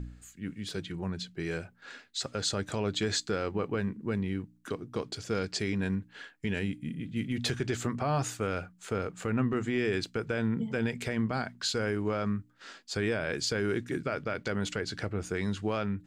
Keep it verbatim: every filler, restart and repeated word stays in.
You, you said you wanted to be a, a psychologist uh, when when you got got to thirteen, and you know you, you, you took a different path for, for, for a number of years, but then, yeah. then it came back. So um, so yeah, so it, that that demonstrates a couple of things. One,